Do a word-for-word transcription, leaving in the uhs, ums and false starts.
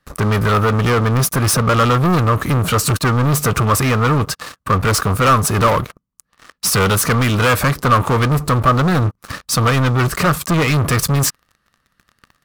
Det meddelade miljöminister Isabella Lövin och infrastrukturminister Thomas Eneroth på en presskonferens idag. Stödet ska mildra effekten av covid nitton-pandemin som har inneburit kraftiga intäktsminskningar